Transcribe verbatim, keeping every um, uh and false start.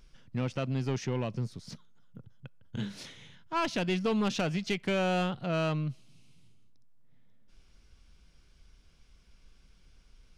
Ne-a așteptat Dumnezeu și eu luat în sus. Așa, deci Domnul așa zice că um,